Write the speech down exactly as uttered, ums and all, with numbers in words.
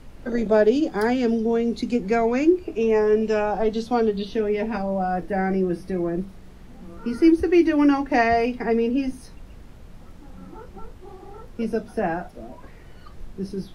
Everybody, I am going to get going, and uh, I just wanted to show you how uh, Donnie was doing. He seems to be doing okay. I mean, he's he's upset, but this is